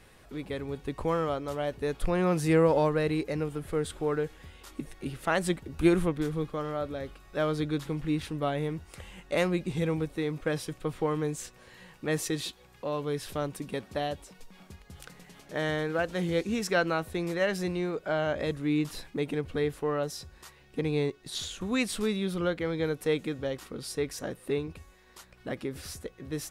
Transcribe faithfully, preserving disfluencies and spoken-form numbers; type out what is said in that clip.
we get him with the corner on the right there. twenty-one zero already, end of the first quarter. He, he finds a beautiful, beautiful corner out. Like, that was a good completion by him. And we hit him with the impressive performance message. Always fun to get that. And right there, he, he's got nothing. There's a new uh, Ed Reed making a play for us. Getting a sweet, sweet user look, and we're going to take it back for six, I think. Like, if st this